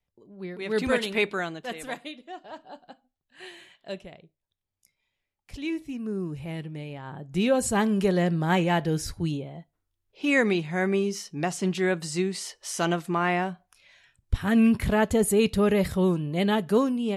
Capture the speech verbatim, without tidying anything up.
we're we have we're too burning. much paper on the That's table. That's right. Okay. Cluthimu Hermea, Dios angele maiados huie. Hear me, Hermes, messenger of Zeus, son of Maia. Pancrates etorechon en agonia